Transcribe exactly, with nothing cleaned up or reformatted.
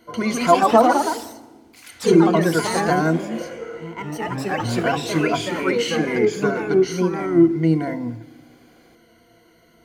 Please help us to understand and to, and to, and to appreciate the, the true meaning